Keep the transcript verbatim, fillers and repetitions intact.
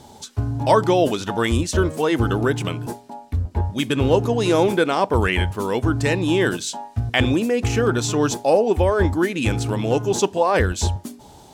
Our goal was to bring Eastern flavor to Richmond. We've been locally owned and operated for over ten years, and we make sure to source all of our ingredients from local suppliers.